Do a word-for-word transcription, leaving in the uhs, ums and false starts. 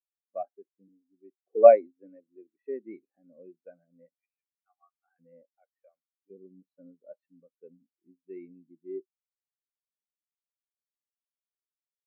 bahsettiğiniz gibi kolay izlenebilir bir şey değil. Hani o yüzden hani hani akşam yorulmuşsanız açın bakın, izleyin gibi